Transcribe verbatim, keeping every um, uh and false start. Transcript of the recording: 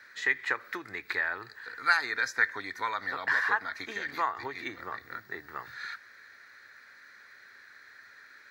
csak tudni kell. Ráéreztek, hogy itt valamilyen ablakot hát már ki kell nyitni. Így van, hogy így van, így van. Így van.